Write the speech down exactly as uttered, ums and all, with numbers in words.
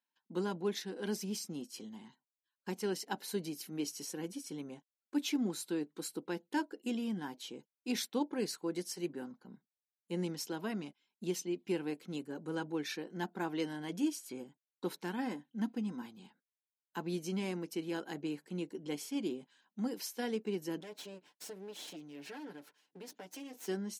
была больше разъяснительная. Хотелось обсудить вместе с родителями, почему стоит поступать так или иначе, и что происходит с ребенком. Иными словами, если первая книга была больше направлена на действие, то вторая — на понимание. Объединяя материал обеих книг для серии, мы встали перед задачей совмещения жанров без потери ценности